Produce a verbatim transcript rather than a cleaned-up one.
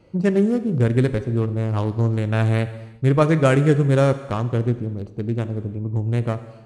मुझे नहीं है कि घर के लिए पैसे जोड़ने हैं, हाउस लोन लेना है। मेरे पास एक गाड़ी है जो मेरा काम कर देती है, मेरे चले जाने का दिल्ली में घूमने का।